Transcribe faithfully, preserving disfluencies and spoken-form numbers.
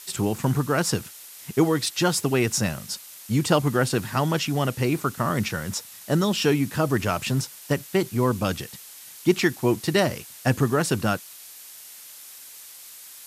tool from Progressive. It works just the way it sounds. You tell Progressive how much you want to pay for car insurance, and they'll show you coverage options that fit your budget. Get your quote today at progressive dot com.